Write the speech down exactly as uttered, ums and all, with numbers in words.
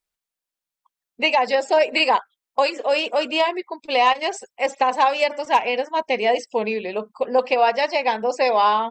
Diga, yo soy, diga, hoy, hoy, hoy día de mi cumpleaños estás abierto, o sea, eres materia disponible. Lo, co- lo que vaya llegando se va,